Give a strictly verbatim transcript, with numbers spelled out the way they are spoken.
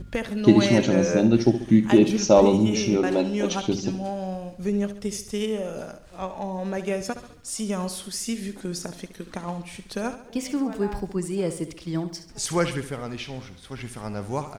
gelişim aşamasında da çok büyük bir etki sağladığını düşünüyorum ben açıkçası. Venir tester euh, en magasin s'il y a un souci vu que ça fait que quarante-huit heures. Qu'est-ce que vous pouvez proposer à cette cliente? Soit je vais faire un échange, soit je vais faire un avoir.